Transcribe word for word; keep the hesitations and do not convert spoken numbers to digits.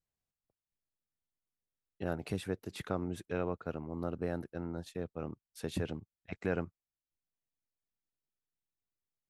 Yani keşfette çıkan müziklere bakarım. Onları beğendiklerinden şey yaparım, seçerim, eklerim.